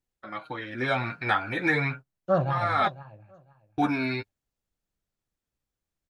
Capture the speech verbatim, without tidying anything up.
มาคุยเรื่องหนังนิดนึงเออได้ว่าได้ได้ได้ได้คุณ